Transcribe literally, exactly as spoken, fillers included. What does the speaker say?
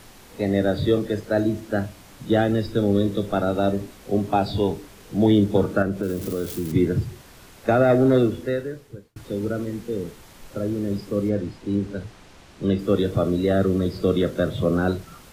generación que está lista ya en este momento para dar un paso muy importante dentro de sus vidas. Cada uno de ustedes pues, seguramente trae una historia distinta, una historia familiar, una historia personal,